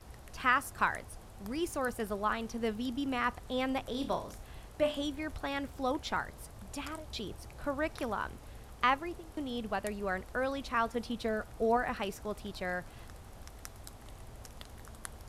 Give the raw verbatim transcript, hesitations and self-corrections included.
Task cards, resources aligned to the V B map and the ABLES, behavior plan flowcharts, data sheets, curriculum, everything you need whether you are an early childhood teacher or a high school teacher.